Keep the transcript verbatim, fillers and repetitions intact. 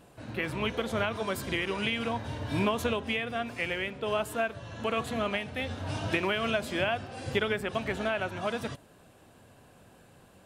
que es muy personal, como escribir un libro. No se lo pierdan, el evento va a estar próximamente de nuevo en la ciudad. Quiero que sepan que es una de las mejores